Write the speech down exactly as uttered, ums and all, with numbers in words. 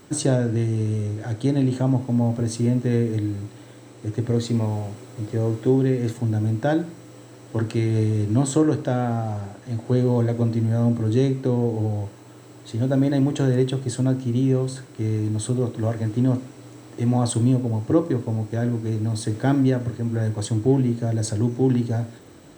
De a quién elijamos como presidente el, este próximo veintidós de octubre es fundamental, porque no solo está en juego la continuidad de un proyecto, o, sino también hay muchos derechos que son adquiridos, que nosotros los argentinos hemos asumido como propios, como que algo que no se cambia, por ejemplo la educación pública, la salud pública.